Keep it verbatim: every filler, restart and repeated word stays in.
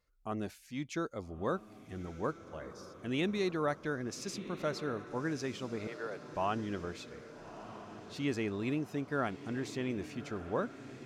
on the future of work in the workplace and the M B A director and assistant professor of organizational behavior at Bond University. She is a leading thinker on understanding the future of work